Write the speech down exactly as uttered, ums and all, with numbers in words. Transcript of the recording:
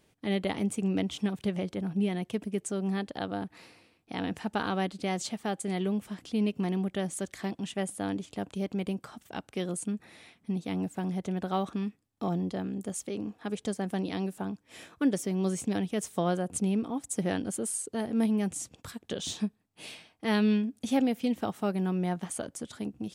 einer der einzigen Menschen auf der Welt, der noch nie an der Kippe gezogen hat. Aber ja, mein Papa arbeitet ja als Chefarzt in der Lungenfachklinik. Meine Mutter ist dort Krankenschwester und ich glaube, die hätte mir den Kopf abgerissen, wenn ich angefangen hätte mit Rauchen. Und ähm, deswegen habe ich das einfach nie angefangen. Und deswegen muss ich es mir auch nicht als Vorsatz nehmen, aufzuhören. Das ist äh, immerhin ganz praktisch. ähm, ich habe mir auf jeden Fall auch vorgenommen, mehr Wasser zu trinken. Ich